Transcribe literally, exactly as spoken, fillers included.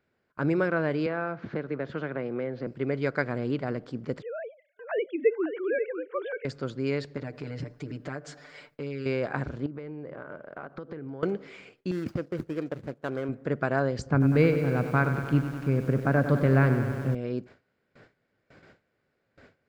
A mi m'agradaria fer diversos agraïments. En primer lloc, agrair a l'equip de estos dies per a que les activitats eh, arriben a, a tot el món i sempre estiguen perfectament preparades. També a la part d'equip que prepara tot l'any. Eh,